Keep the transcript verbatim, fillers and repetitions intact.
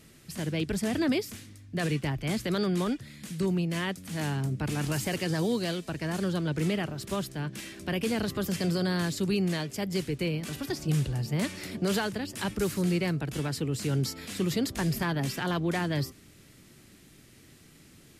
servei. Però saber-ne més, de veritat, eh? Estem en un món dominat eh, per les recerques a Google, per quedar-nos amb la primera resposta, per aquelles respostes que ens dona sovint el xat G P T, respostes simples, eh? Nosaltres aprofundirem per trobar solucions, solucions pensades, elaborades,